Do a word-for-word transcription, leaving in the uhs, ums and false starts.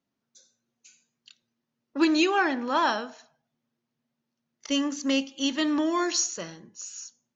When you are in love, things make even more sense.